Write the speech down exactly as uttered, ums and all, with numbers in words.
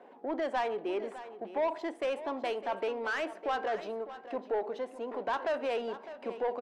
O design deles, o Poco G seis também tá bem mais quadradinho que o Poco G cinco. Dá pra ver aí que o Poco